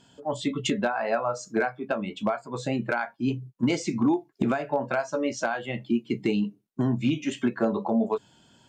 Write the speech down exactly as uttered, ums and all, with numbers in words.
Eu consigo te dar elas gratuitamente. Basta você entrar aqui nesse grupo e vai encontrar essa mensagem aqui que tem um vídeo explicando como você